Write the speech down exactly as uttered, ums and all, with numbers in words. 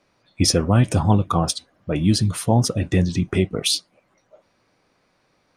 He survived the Holocaust by using false identity papers.